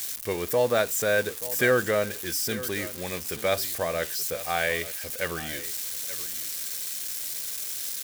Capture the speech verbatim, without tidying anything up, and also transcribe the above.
But with all that said, Theragun is simply one of the best products that I have ever used.